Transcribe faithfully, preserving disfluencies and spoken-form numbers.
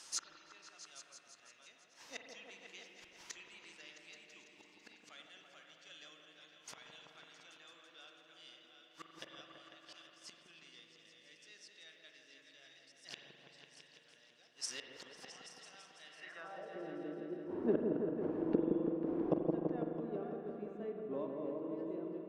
इसका डिटेल्स हम यहाँ पर दिखाएंगे। थ्री डी के थ्री डी डिजाइन के through final furniture layout final furniture layout में सिंपल डिजाइन है। ऐसे स्टेयर का डिजाइन क्या है इसे ऐसे का आपको यहाँ पर फ्री साइड ब्लॉक है, तो इसलिए हमने